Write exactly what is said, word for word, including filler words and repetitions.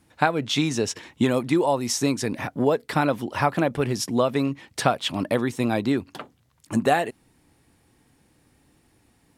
How would Jesus, you know, do all these things? And what kind of, how can I put his loving touch on everything I do? And that